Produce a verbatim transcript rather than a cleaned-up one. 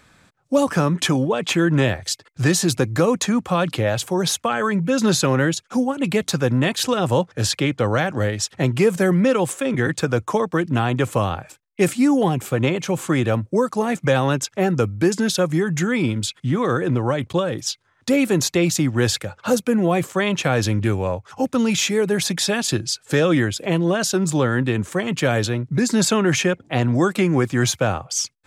Welcome to What's Your Next. This is the go-to podcast for aspiring business owners who want to get to the next level, escape the rat race, and give their middle finger to the corporate nine to five. If you want financial freedom, work-life balance, and the business of your dreams, you're in the right place. Dave and Stacy Riska, husband-wife franchising duo, openly share their successes, failures, and lessons learned in franchising, business ownership, and working with your spouse.